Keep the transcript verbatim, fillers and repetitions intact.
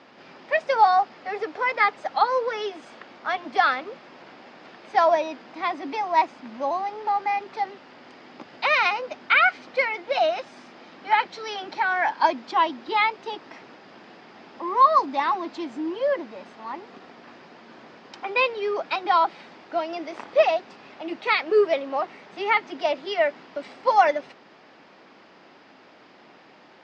First of all, there's a part that's always undone, so it has a bit less rolling momentum. And after this, you actually encounter a gigantic roll down, which is new to this one. And then you end off going in this pit, and you can't move anymore, so you have to get here before the